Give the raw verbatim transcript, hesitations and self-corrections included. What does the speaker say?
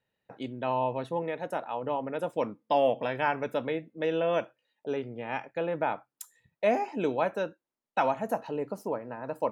indoor เพราะช่วงเนี้ยถ้าจัด outdoor มันน่าจะฝนตกแล้วงานมันจะไม่ไม่เลิศอะไรอย่างเงี้ยก็เลยแบบเอ๊ะหรือว่าจะแต่ว่าถ้าจัดทะเลก็สวยนะแต่ฝน